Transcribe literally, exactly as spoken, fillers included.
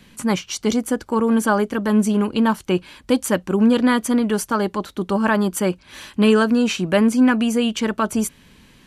než čtyřicet korun za litr benzínu i nafty. Teď se průměrné ceny dostaly pod tuto hranici. Nejlevnější benzín nabízejí čerpací